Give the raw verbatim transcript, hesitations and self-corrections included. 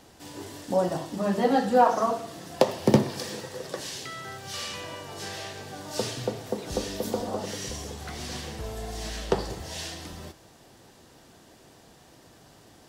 બોલો વજન જ જો આપણો